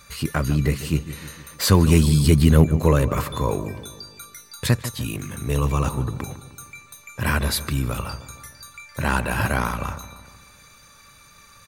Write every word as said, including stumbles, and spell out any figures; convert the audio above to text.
Vdechy a výdechy jsou její jedinou ukolébavkou. Předtím milovala hudbu. Ráda zpívala, ráda hrála.